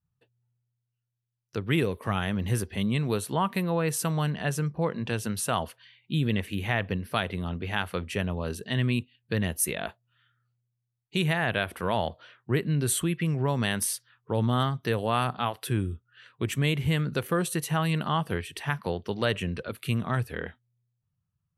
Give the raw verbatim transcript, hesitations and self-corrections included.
The real crime, in his opinion, was locking away someone as important as himself, even if he had been fighting on behalf of Genoa's enemy, Venezia. He had, after all, written the sweeping romance Roman des Rois Arthur, which made him the first Italian author to tackle the legend of King Arthur.